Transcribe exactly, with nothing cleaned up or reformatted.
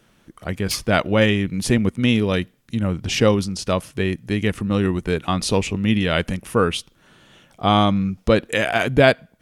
I guess that way. And same with me, like, you know, the shows and stuff, they, they get familiar with it on social media, I think, first. Um, but uh, that